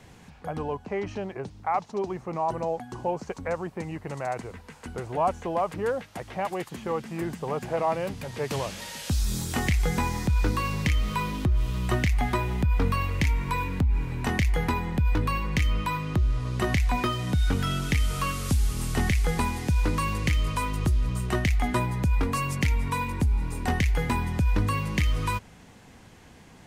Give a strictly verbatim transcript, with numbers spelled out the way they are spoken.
And the location is absolutely phenomenal, close to everything you can imagine. There's lots to love here. I can't wait to show it to you, so let's head on in and take a look.